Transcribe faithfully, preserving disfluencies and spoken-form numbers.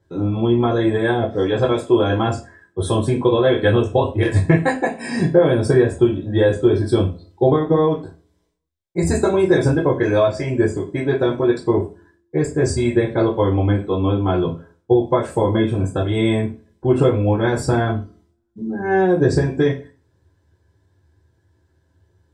muy mala idea, pero ya sabes tú, además, pues son cinco dólares, ya no es budget. Pero bueno, eso ya es tu, ya es tu decisión. Overgrowth. Este está muy interesante porque lo hace indestructible Trample Exproof. Este sí, déjalo por el momento, no es malo. Patch Formation está bien. Pulso de Murasa, ah, decente.